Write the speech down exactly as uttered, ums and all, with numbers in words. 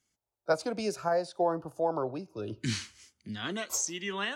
That's going to be his highest scoring performer weekly. None at CeeDee Lamb?